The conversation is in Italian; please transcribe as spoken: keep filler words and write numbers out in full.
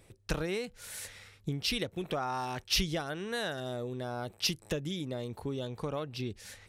tre in Cile, appunto a Chillán, una cittadina in cui ancora oggi